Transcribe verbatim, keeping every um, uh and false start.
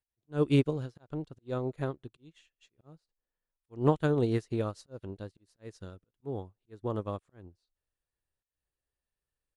"No evil has happened to the young Count de Guiche?" she asked. "For not only is he our servant, as you say, sir, but more, he is one of our friends."